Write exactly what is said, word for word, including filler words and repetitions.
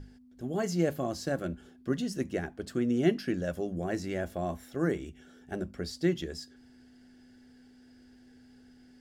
The Y Z F R seven bridges the gap between the entry-level Y Z F R three and the prestigious